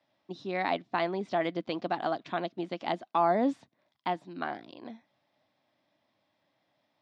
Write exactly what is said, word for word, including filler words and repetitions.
here I'd finally started to think about electronic music as ours, as mine.